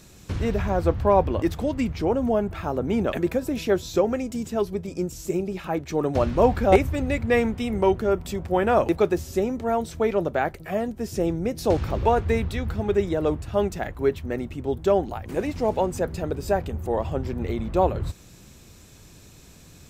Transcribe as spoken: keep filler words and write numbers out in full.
it has a problem. It's called the Jordan one Palomino, and because they share so many details with the insanely hyped Jordan one Mocha, they've been nicknamed the Mocha two point oh. They've got the same brown suede on the back and the same midsole color, but they do come with a yellow tongue tag, which many people don't like. Now these drop on September the second for one hundred eighty dollars.